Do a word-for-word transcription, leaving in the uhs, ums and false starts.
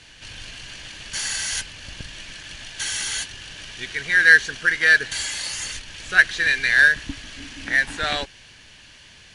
You can hear there's some pretty good suction in there, and so